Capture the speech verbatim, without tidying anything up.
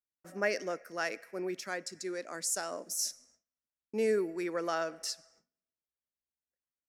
might look like when we tried to do it ourselves, knew we were loved.